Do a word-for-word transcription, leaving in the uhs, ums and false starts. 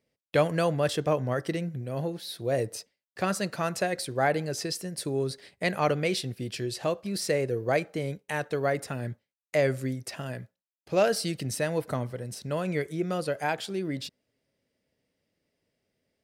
Don't know much about marketing? No sweat. Constant Contact's writing assistant tools and automation features help you say the right thing at the right time every time. Plus, you can send with confidence, knowing your emails are actually reaching